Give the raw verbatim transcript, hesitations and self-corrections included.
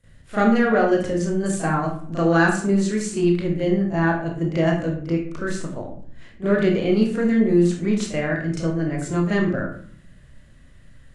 From their relatives in the South, the last news received had been that of the death of Dick Percival, nor did any further news reach there until the next November.